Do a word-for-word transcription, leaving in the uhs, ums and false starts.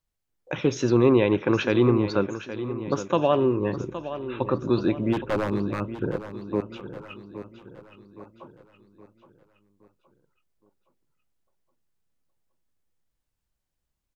آخر سيزونين يعني كانوا شايلين المسلسل. بس طبعا يعني فقد جزء كبير طبعا من بعد سنوات.